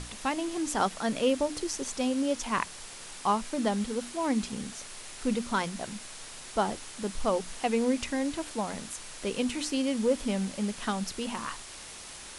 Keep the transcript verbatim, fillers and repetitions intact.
finding himself unable to sustain the attack, offered them to the Florentines, who declined them. But the Pope, having returned to Florence, they interceded with him in the Count's behalf.